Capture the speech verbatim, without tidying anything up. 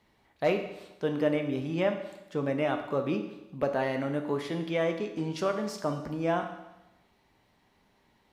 Right. तो इनका name यही है जो मैंने आपको अभी बताया। इन्होंने क्वेश्चन किया है कि इंश्योरेंस कंपनियां